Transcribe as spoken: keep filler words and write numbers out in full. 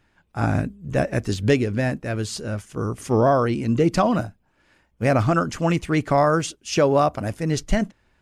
uh, that, at this big event that was uh, for Ferrari in Daytona. We had one hundred twenty-three cars show up, and I finished tenth.